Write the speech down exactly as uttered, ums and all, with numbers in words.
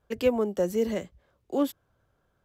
के मुंतज़िर हैं। उस